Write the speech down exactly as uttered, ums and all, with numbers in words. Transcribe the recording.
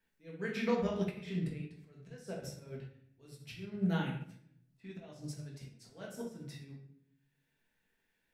The original publication date for this episode was June ninth, two thousand seventeen. So let's listen to